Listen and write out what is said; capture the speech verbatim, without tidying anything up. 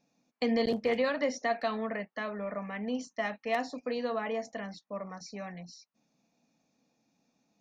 En el interior destaca un retablo romanista que ha sufrido varias transformaciones.